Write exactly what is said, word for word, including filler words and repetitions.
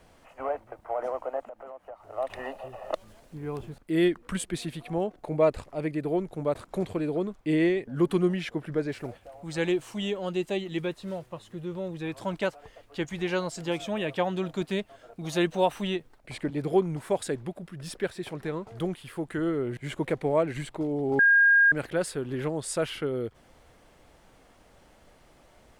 Sud-ouest pour aller reconnaître la plage entière. vingt-huit. Il est reçu. Et plus spécifiquement, combattre avec des drones, combattre contre les drones et l'autonomie jusqu'au plus bas échelon. Vous allez fouiller en détail les bâtiments parce que devant vous avez trente-quatre qui appuient déjà dans cette direction, il y a quarante de l'autre côté, vous allez pouvoir fouiller. Puisque les drones nous forcent à être beaucoup plus dispersés sur le terrain, donc il faut que jusqu'au caporal, jusqu'au première classe, les gens sachent